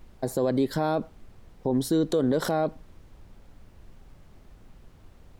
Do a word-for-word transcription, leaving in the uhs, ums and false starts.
สวัสดีครับผมชื่อต้นเด้อครับ